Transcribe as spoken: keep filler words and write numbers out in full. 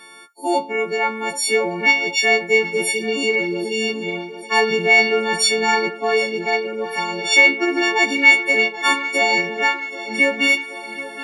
Programmazione, cioè per definire le linee a livello nazionale e poi a livello locale. C'è il problema di mettere a terra gli obiettivi.